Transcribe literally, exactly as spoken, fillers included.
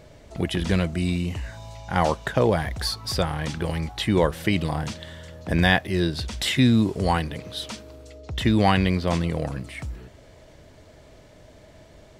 which is going to be our coax side going to our feed line. And that is two windings. Two windings on the orange.